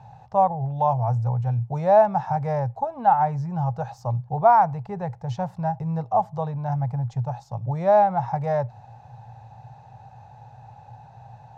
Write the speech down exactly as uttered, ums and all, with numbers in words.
اختاره الله عز وجل. وياما حاجات كنا عايزينها تحصل وبعد كده اكتشفنا ان الافضل انها ما كانتش تحصل. وياما حاجات